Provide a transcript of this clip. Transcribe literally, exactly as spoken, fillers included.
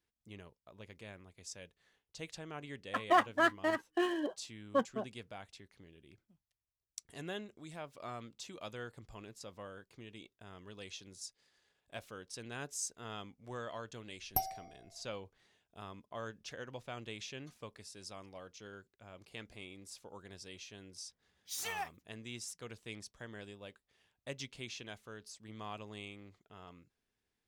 you know, like, again, like I said, take time out of your day, out of your month to truly give back to your community. And then we have um, two other components of our community um, relations efforts, and that's um, where our donations come in. So um, our charitable foundation focuses on larger um, campaigns for organizations, um, and these go to things primarily like education efforts, remodeling, um,